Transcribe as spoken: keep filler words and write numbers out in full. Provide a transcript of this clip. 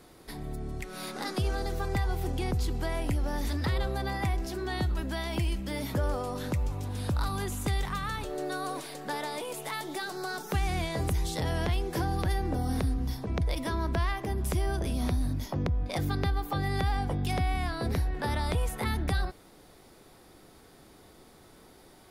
And even if I never forget you, baby, tonight I'm gonna let your memory, baby, go. Always said I know, but at least I got my friends. Share a raincoat in the wind, they got my back until the end. If I never fall in love again, but at least I got